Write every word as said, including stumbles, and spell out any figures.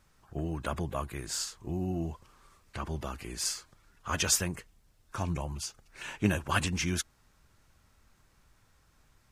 Ooh, double buggies. Ooh, double buggies. I just think, condoms. You know, why didn't you use